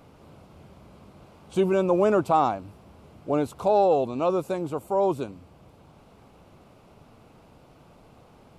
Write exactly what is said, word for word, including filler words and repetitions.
So even in the wintertime, when it's cold and other things are frozen,